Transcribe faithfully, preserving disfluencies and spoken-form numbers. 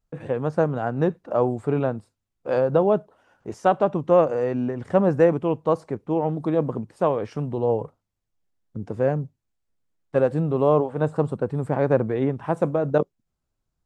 ربح مثلا من على النت او فريلانس آه، دوت الساعه بتاعته بتاع ال- الخمس دقايق بتوع التاسك بتوعه ممكن يبقى ب تسعة وعشرين دولار. انت فاهم؟ تلاتين دولار، وفي ناس خمسة وتلاتين، وفي حاجات اربعين، حسب بقى الدولة.